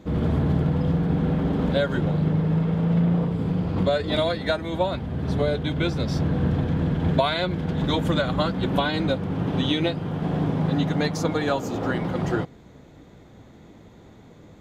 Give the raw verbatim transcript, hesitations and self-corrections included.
Everyone. But you know what? You got to move on. That's the way I do business. Buy them, you go for that hunt, you find the, the unit, and you can make somebody else's dream come true.